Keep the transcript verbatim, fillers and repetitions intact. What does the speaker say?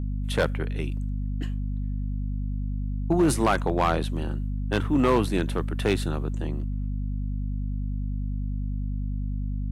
Chapter eight. Who is like a wise man, and who knows the interpretation of a thing?